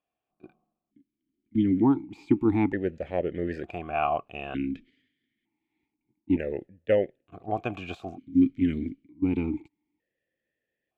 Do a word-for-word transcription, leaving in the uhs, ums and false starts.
you know, weren't super happy with the Hobbit movies that came out, and, you know, don't want them to just, you know, let a